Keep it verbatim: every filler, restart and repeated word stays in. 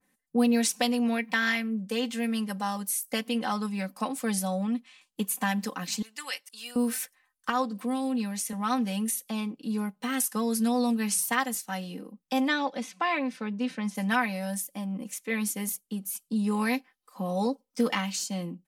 When you're spending more time daydreaming about stepping out of your comfort zone, it's time to actually do it. You've outgrown your surroundings and your past goals no longer satisfy you. And now, aspiring for different scenarios and experiences, it's your call to action.